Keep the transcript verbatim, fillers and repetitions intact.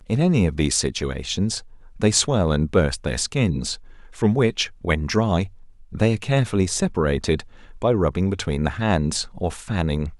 In any of these situations, they swell and burst their skins, from which, when dry, they are carefully separated by rubbing between the hands or fanning